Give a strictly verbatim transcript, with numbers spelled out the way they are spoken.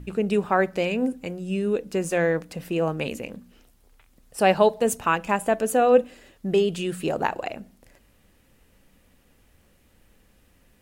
You can do hard things and you deserve to feel amazing. So I hope this podcast episode made you feel that way.